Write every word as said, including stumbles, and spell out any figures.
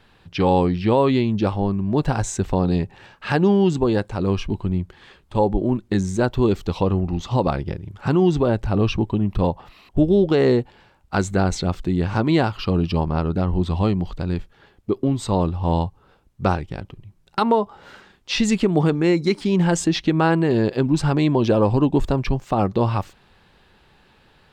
جای جای این جهان متاسفانه هنوز باید تلاش بکنیم تا به اون عزت و افتخار اون روزها برگردیم. هنوز باید تلاش بکنیم تا حقوق از دست رفته همه اقشار جامعه رو در حوزه‌های مختلف به اون سالها برگردونیم. اما چیزی که مهمه یکی این هستش که من امروز همه این ماجراها رو گفتم چون فردا هفت